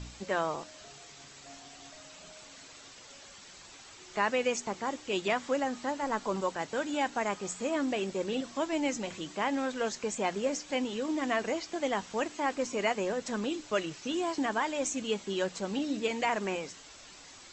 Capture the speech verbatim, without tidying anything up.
Do. Cabe destacar que ya fue lanzada la convocatoria para que sean veinte mil jóvenes mexicanos los que se adiestren y unan al resto de la fuerza, que será de ocho mil policías navales y dieciocho mil gendarmes.